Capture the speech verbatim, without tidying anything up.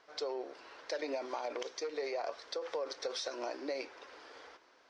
tau talinga malo tele ya oktopo le tausanga nei